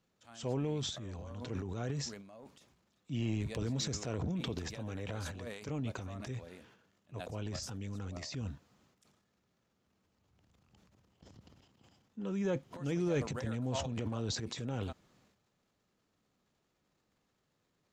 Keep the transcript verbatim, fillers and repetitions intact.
solos o en otros lugares, y podemos estar juntos de esta manera electrónicamente, lo cual es también una bendición. No, no hay duda de que tenemos un llamado excepcional.